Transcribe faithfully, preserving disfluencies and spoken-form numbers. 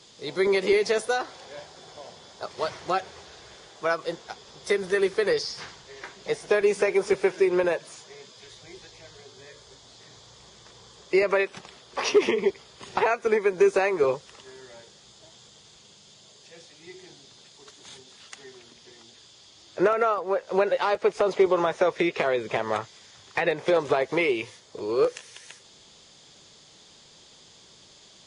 Are you bringing it here, Chester? Yeah. Uh, what? What? But I'm in, uh, Tim's nearly finished. It's thirty seconds to fifteen minutes. Just leave the camera there. Yeah, but it I have to leave it this angle. Yeah, you're right. Chester, you can put the sunscreen on things. No, no. When, when I put sunscreen on myself, he carries the camera, and then films like me. Whoop.